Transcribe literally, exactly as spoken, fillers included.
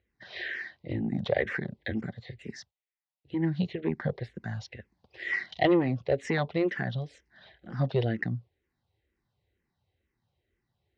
in the dried fruit and butter cookies. You know, he could repurpose the basket. Anyway, that's the opening titles. I hope you like them.